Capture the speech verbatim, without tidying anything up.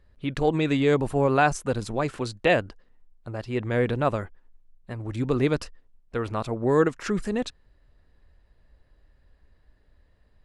He'd told me the year before last that his wife was dead, and that he had married another, and would you believe it, there was not a word of truth in it?